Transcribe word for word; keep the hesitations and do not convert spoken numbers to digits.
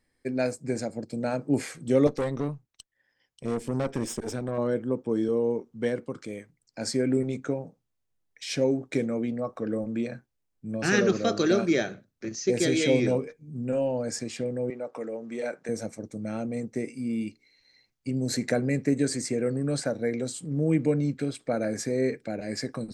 Las desafortunadas, uf, yo lo tengo. Eh, fue una tristeza no haberlo podido ver porque ha sido el único show que no vino a Colombia. No se Ah, no fue a logró una, Colombia. Pensé que ese había show no, ido. no, ese show no vino a Colombia, desafortunadamente, y, y musicalmente ellos hicieron unos arreglos muy bonitos para ese, para ese concierto.